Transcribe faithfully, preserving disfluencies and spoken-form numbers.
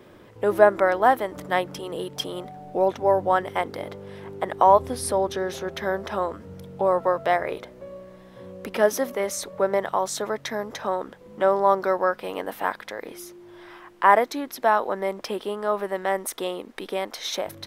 November eleventh, nineteen eighteen, World War One ended, and all the soldiers returned home or were buried. Because of this, women also returned home, no longer working in the factories. Attitudes about women taking over the men's game began to shift,